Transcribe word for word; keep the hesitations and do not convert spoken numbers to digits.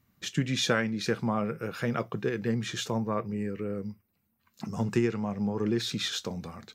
studies zijn die zeg maar uh, geen academische standaard meer uh, hanteren, maar een moralistische standaard.